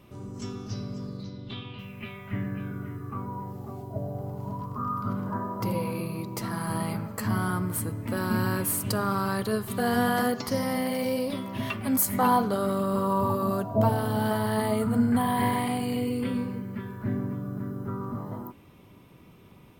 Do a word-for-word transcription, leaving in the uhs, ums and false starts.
Daytime comes at the start of the day and's followed by the night.